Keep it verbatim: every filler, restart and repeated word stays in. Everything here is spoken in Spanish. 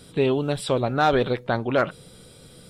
de una sola nave rectangular.